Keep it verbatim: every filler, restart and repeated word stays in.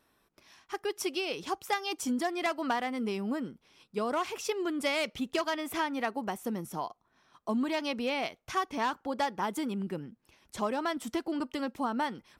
학교 측이 협상의 진전이라고 말하는 내용은 여러 핵심 문제에 비껴가는 사안이라고 맞서면서 업무량에 비해 타 대학보다 낮은 임금, 저렴한 주택 공급 등을 포함한